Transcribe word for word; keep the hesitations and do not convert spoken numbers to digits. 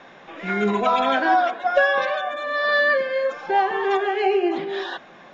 You wanna